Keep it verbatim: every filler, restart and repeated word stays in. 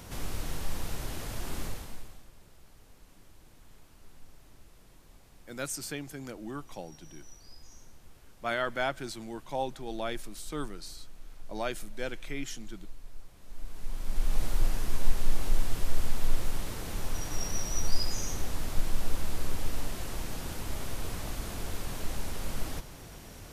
And that's the same thing that we're called to do. By our baptism, we're called to a life of service, a life of dedication to the